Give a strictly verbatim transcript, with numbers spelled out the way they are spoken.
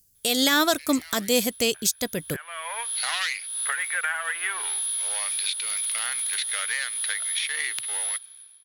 എല്ലാവർക്കും അദ്ദേഹത്തെ ഇഷ്ടപ്പെട്ടു.